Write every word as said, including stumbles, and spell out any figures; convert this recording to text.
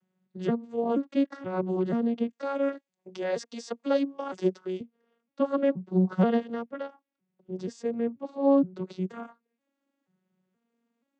जब वाल्व के खराब हो जाने के कारण गैस की सप्लाई बाधित हुई तो हमें भूखा रहना पड़ा, जिससे मैं बहुत दुखी था।